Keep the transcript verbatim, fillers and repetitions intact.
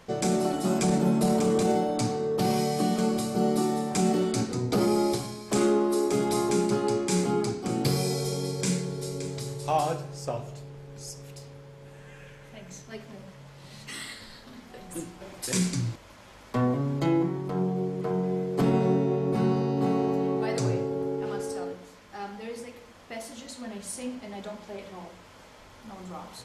Hard, soft, soft. Thanks, like more. Thanks. By the way, I must tell you, um, there is like passages when I sing and I don't play at all. No drops.